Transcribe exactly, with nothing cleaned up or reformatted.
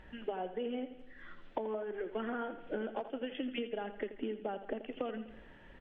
वाज़ेह है और वहाँ अपोजिशन भी इदराक करती है इस बात का कि फौरन